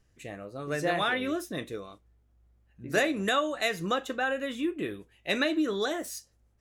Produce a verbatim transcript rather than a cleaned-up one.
channels. I was exactly. like, then why are you listening to them? Exactly. They know as much about it as you do, and maybe less